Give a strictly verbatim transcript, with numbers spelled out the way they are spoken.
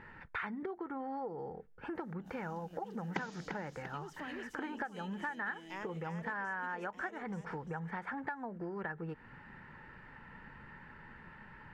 단독으로 행동 못해요. 꼭 명사가 붙어야 돼요. 그러니까 명사나 또 명사 역할을 하는 구, 명사 상당어구라고 얘기합니다.